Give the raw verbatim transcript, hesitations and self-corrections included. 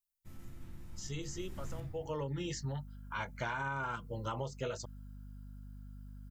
Sí, sí, pasa un poco lo mismo. Acá, pongamos que la